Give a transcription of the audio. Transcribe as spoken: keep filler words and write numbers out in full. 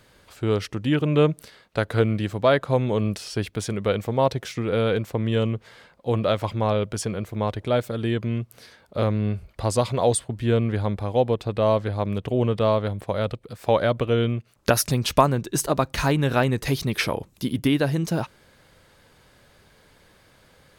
für Studierende. Da können die vorbeikommen und sich ein bisschen über Informatik stu- äh, informieren und einfach mal ein bisschen Informatik live erleben, ein ähm, paar Sachen ausprobieren. Wir haben ein paar Roboter da, wir haben eine Drohne da, wir haben V R-Brillen. Das klingt spannend, ist aber keine reine Technikshow. Die Idee dahinter